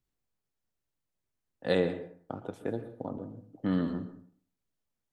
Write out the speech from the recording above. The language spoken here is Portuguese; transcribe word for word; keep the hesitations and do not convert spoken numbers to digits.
É, quarta-feira é foda, né? Hum.